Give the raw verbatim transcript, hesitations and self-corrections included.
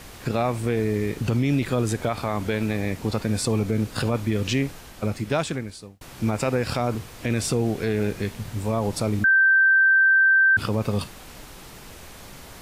קרב דמים נקרא לזה ככה בין קבוצת אן אס או לבין חברת בי אר ג'י על עתידה של אן אס או. מהצד האחד אן אס או כבר רוצה למנוע חברת